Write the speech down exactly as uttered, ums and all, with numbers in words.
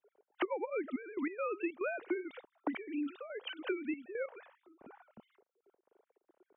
So augmented reality glasses. We're getting insights into details.